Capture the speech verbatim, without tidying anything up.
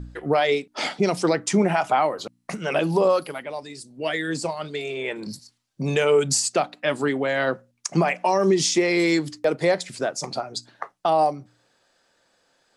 right, you know, for like two and a half hours. And then I look and I got all these wires on me and nodes stuck everywhere. My arm is shaved. Got to pay extra for that sometimes. Um,